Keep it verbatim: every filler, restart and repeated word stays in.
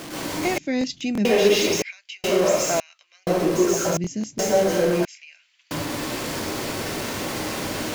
At first, gym memberships had to choose uh, among the services that were costlier.